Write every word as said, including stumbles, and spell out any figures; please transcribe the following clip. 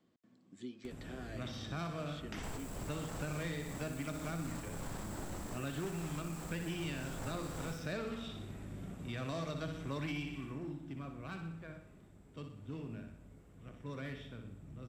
Passava dels carrers de Vilafranca, a la llum empenyia d'altres cels i a l'hora de florir l'última blanca, tot d'una refloreixen les